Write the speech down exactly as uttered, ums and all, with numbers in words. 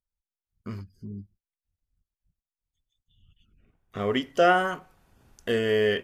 Ujú. Ahorita, eh,